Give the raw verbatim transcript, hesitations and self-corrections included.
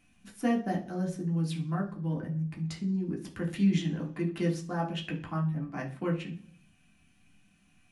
said that Ellison was remarkable in the continuous profusion of good gifts lavished upon him by fortune.